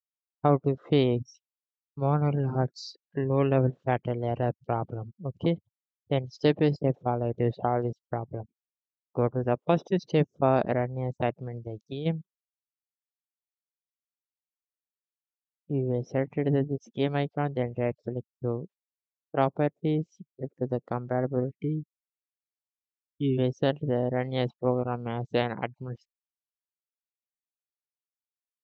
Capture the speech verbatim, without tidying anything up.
how to fix Monolith's low-level fatal error problem. Okay, then step by step follow to solve this problem. Go to the first step for running assignment the game. You will select this game icon, then right click to properties, click to the compatibility. You will set the run as program as an administrator.